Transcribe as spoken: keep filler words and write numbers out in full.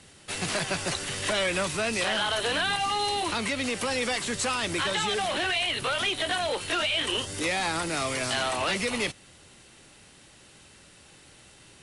Fair enough, then, yeah. That is a no! I'm giving you plenty of extra time because you... I don't you... know who it is, but at least I know who it isn't. Yeah, I know, yeah. No, I'm giving you...